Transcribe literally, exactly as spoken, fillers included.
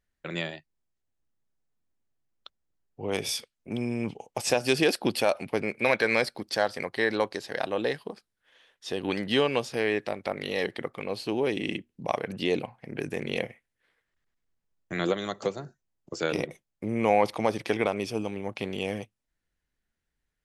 Nieve. Pues, mm, o sea, yo sí he escuchado, pues no me no escuchar, sino que lo que se ve a lo lejos, según yo no se ve tanta nieve, creo que uno sube y va a haber hielo en vez de nieve. ¿No es la misma cosa? O sea, el- Eh, no es como decir que el granizo es lo mismo que nieve.